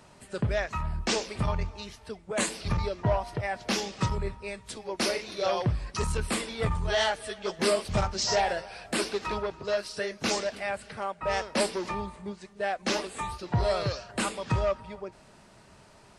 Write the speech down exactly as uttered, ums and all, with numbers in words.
The best. Put me on the east to west. You be a lost ass fool tuning into a radio. It's a city of glass and your world's about to shatter. Looking through a bloodstained porter ass combat overrules music that mortals used to love. I'm above you and